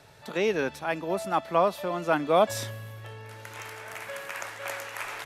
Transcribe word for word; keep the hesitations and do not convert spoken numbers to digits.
redet. Einen großen Applaus für unseren Gott.